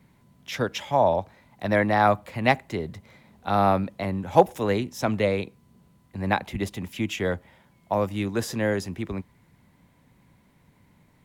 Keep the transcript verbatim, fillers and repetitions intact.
church hall, and they're now connected. Um, and hopefully someday, in the not too distant future, all of you listeners and people in